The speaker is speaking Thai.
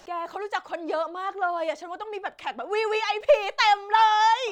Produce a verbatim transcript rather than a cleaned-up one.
แกเขารู้จักคนเยอะมากเลยอ่ะฉันว่าต้องมีแบบแขกแบบ วี วี ไอ พี เต็มเลย